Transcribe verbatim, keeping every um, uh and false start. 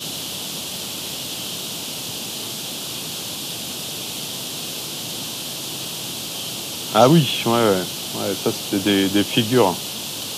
Ah oui, ouais, ouais, ouais ça c'était des, des figures.